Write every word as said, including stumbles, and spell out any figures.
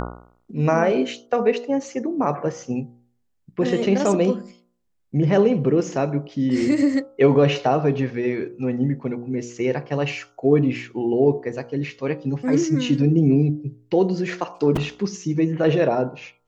Mas talvez tenha sido um mapa, assim. Poxa, É, Chainsaw nossa, Man por... me relembrou, sabe, o que eu gostava de ver no anime quando eu comecei, era aquelas cores loucas, aquela história que não faz sentido Uhum. nenhum, com todos os fatores possíveis e exagerados.